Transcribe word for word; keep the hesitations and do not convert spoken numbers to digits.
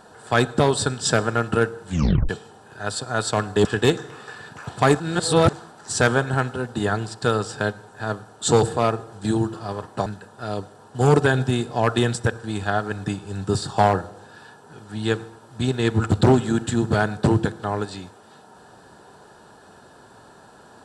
five thousand seven hundred as, as on day today. seven hundred youngsters had, have so far viewed our talk. Uh, more than the audience that we have in, the, in this hall. We have been able to, through YouTube and through technology,